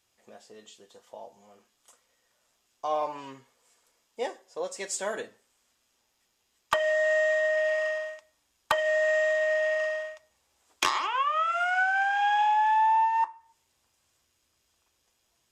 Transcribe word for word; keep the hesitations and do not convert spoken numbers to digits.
message, the default one. Um, yeah, so let's get started.